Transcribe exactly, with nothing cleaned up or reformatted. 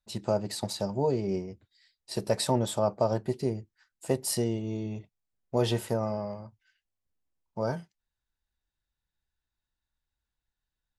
petit peu avec son cerveau et cette action ne sera pas répétée. En fait, c'est... Moi, j'ai fait un... Ouais,